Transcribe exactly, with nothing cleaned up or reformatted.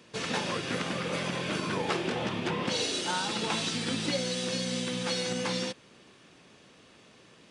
I want you to